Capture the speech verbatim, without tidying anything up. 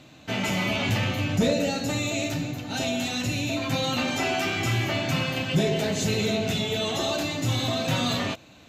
برمين أياريمان بكشي ديار مارا